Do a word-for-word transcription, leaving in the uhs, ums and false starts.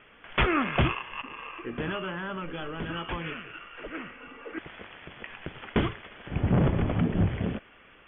It's another hammer guy running up on you.